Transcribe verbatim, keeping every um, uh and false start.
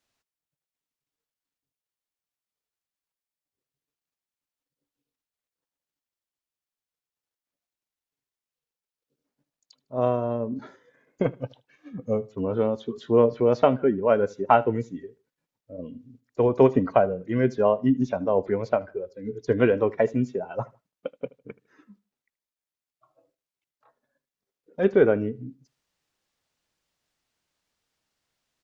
呃，呃，怎么说呢？除除了除了上课以外的其他东西，嗯，都都挺快乐的，因为只要一一想到不用上课，整个整个人都开心起来了。哎，对了，你